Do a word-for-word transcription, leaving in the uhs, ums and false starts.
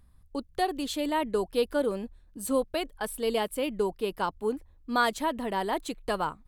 उत्तर दिशेला डोके करून झोपेत असलेल्याचे डोके कापून माझ्या धडाला चिकटवा.